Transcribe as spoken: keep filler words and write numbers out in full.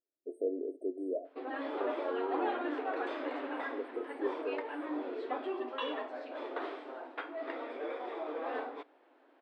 es el, el que guía.